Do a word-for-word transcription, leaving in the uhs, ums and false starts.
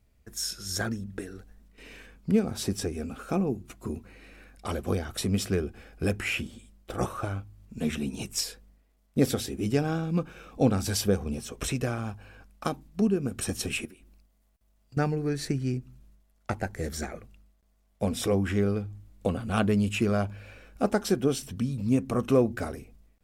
zalíbil. Měla sice jen chaloupku, ale voják si myslel lepší trocha nežli nic. Něco si vydělám, ona ze svého něco přidá a budeme přece živí. Namluvil si ji a také vzal. On sloužil, ona nádeničila a tak se dost bídně protloukali.